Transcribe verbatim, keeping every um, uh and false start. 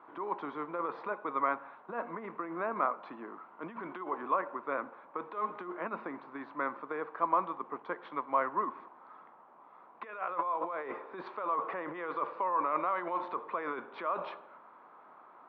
daughters who've never slept with a man. Let me bring them out to you, and you can do what you like with them, but don't do anything to these men, for they have come under the protection of my roof. Get out of our way. This fellow came here as a foreigner, and now he wants to play the judge.